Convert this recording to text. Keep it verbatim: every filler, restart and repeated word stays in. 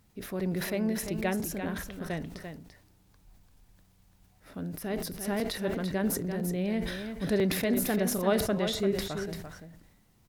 die vor dem Gefängnis die ganze Nacht brennt. Von Zeit zu Zeit hört man ganz in der Nähe unter den Fenstern das Räuspern der Schildwache.